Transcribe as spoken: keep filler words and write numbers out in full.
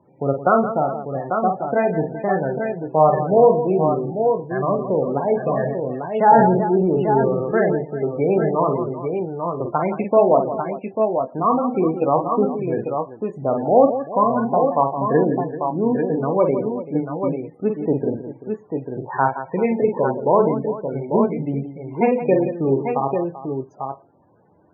put a thumbs up, put a subscribe this channel for more videos, and also like and share this video to your friends to gain knowledge. So thank you for watching. Thank you for watching. Nomenclature of twisted, the most common type of drill used nowadays is twisted drill. It has cylindrical body, in which the helical fluids are